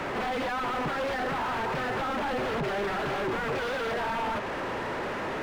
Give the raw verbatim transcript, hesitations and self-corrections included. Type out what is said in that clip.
దయామయ రాజ